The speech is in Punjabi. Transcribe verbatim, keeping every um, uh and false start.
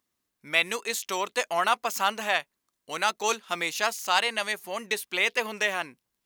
ਮੈਨੂੰ ਇਸ ਸਟੋਰ 'ਤੇ ਆਉਣਾ ਪਸੰਦ ਹੈ। ਉਹਨਾਂ ਕੋਲ ਹਮੇਸ਼ਾ ਸਾਰੇ ਨਵੇਂ ਫੋਨ ਡਿਸਪਲੇ 'ਤੇ ਹੁੰਦੇ ਹਨ।